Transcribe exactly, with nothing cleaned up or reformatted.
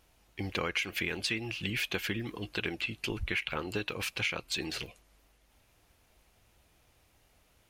Im deutschen Fernsehen lief der Film unter dem Titel "Gestrandet auf der Schatzinsel".